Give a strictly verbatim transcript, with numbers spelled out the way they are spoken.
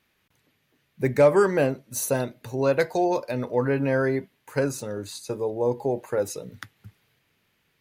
The government sent political and ordinary prisoners to the local prison.